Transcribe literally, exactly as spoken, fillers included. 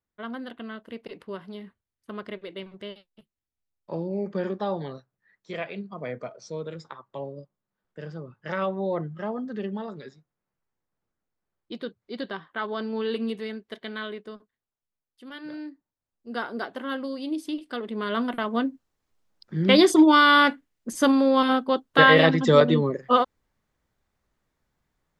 Malang kan terkenal keripik buahnya sama keripik tempe. Oh, baru tahu malah. Kirain apa ya, bakso, terus apel, terus apa? Rawon. Rawon tuh dari Malang nggak sih? Itu itu tah rawon nguling itu yang terkenal itu. Cuman Nggak. nggak nggak terlalu ini sih kalau di Malang rawon. Hmm, Kayaknya semua semua kota daerah yang di ada Jawa di Timur. oh,